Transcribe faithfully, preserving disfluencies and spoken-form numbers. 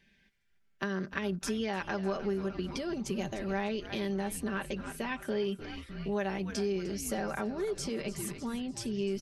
um, idea of what we would be doing together, right? And that's not exactly what I do. So I wanted to explain to you